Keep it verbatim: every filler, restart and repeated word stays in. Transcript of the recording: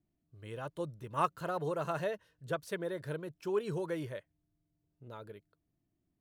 मेरा तो दिमाग खराब हो रहा है जब से मेरे घर में चोरी हो गई है। नागरिक